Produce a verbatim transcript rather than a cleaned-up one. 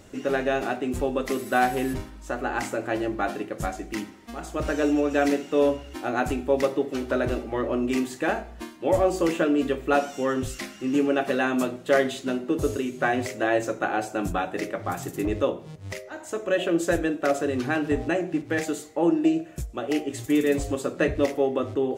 talaga ang ating Fobato dahil sa taas ng kanyang battery capacity. Mas matagal mo gamit to ang ating Fobato kung talagang more on games ka, more on social media platforms, hindi mo na kailangan mag-charge ng two to three times dahil sa taas ng battery capacity nito. At sa presyong seven thousand nine hundred ninety pesos only, mai-experience mo sa Tecno Fobato